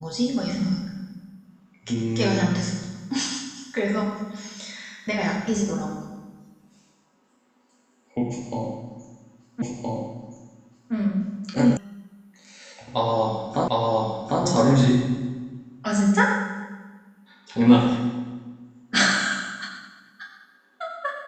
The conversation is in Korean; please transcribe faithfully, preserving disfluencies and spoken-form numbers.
뭐지? 막 음. 기억이 안 됐어. 그래서 내가 약해지더라고. 어, 어, 응. 응. 아, 난, 아, 난 잘 울지. 아 진짜? 장난.